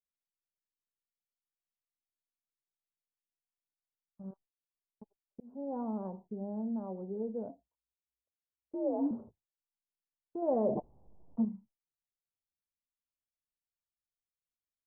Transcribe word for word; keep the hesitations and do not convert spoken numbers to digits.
嗯，是啊，天呐，我觉得这这也这也